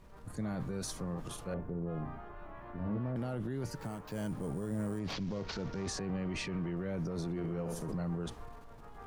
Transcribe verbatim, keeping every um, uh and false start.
Looking at this from a perspective of, we might not agree with the content, but we're going to read some books that they say maybe shouldn't be read. Those of you available for members.